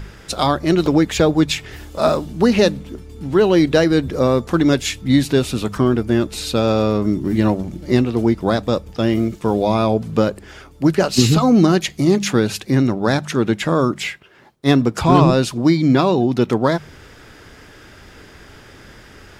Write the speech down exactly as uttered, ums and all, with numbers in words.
It's our end of the week show, which uh, we had really, David, uh, pretty much used this as a current events, um, you know, end of the week wrap up thing for a while. But we've got mm-hmm. so much interest in the rapture of the church, and because mm-hmm. we know that the rapture